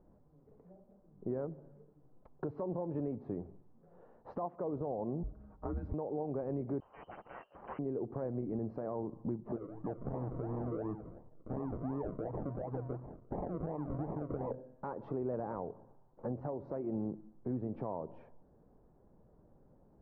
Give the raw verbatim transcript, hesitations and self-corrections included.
Yeah? Because sometimes you need to. Stuff goes on, and it's not longer any good in your little prayer meeting and say, oh, we, we're praying for you, actually let it out and tell Satan who's in charge.